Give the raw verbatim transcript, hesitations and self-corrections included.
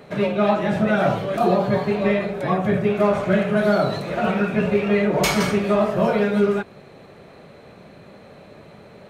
fifteen guard, yes for now. one fifteen mid, one fifteen guard, straight trigger. one fifteen mid, one fifteen guard, Dorian.